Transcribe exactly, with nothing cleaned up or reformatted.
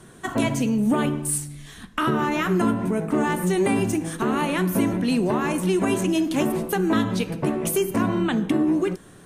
Getting right. I am not procrastinating. I am simply wisely waiting in case the magic pixies come and do it.